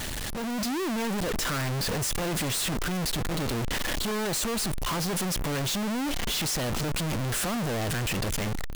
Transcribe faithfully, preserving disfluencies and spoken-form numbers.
But do you know that at times, in spite of your supreme stupidity, you're a source of positive inspiration to me? She said, looking at me fondly, I ventured to think.